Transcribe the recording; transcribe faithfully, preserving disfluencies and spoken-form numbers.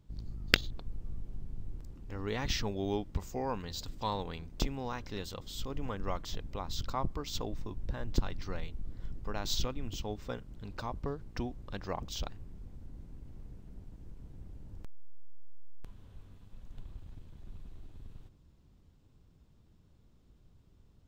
The reaction we will perform is the following: two molecules of sodium hydroxide plus copper sulfur pentahydrate produce sodium sulfate and copper two hydroxide.